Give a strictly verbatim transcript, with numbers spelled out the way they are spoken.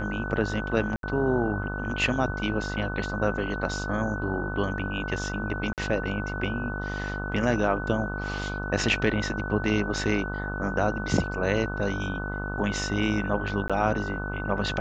para mim, por exemplo, é muito, muito chamativo, assim, a questão da vegetação, do, do ambiente, assim, é bem diferente, bem, bem legal. Então, essa experiência de poder você andar de bicicleta e conhecer novos lugares e, e novas